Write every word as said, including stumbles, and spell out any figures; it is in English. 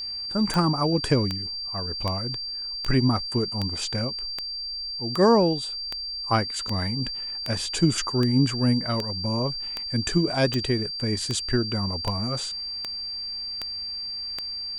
"Sometime I will tell you," I replied, putting my foot on the step. "Oh, girls!" I exclaimed, as two screams rang out above and two agitated faces peered down upon us.